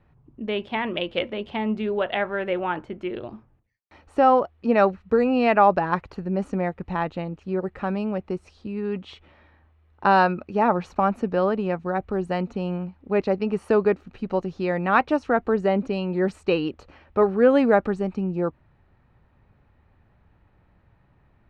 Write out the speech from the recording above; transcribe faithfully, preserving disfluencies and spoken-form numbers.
they can make it. They can do whatever they want to do. So, you know, bringing it all back to the Miss America pageant, you're coming with this huge, um, yeah, responsibility of representing, which I think is so good for people to hear, not just representing your state, but really representing your